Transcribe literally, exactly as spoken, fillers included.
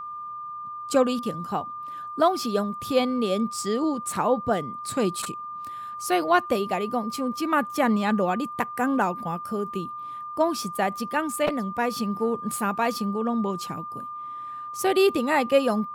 就你幸福，拢是用天然植物草本萃取。所以我第一甲你讲，像即马遮尔热，你逐工流汗烤地，讲实在，一工洗两摆身躯、三摆身躯拢无超过。所以你一定要加用